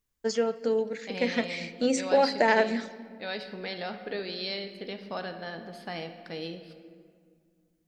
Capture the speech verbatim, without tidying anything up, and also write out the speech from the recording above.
de outubro, fica É, eu acho insuportável. que eu acho que o melhor pra eu ir, eh, seria fora da dessa época aí.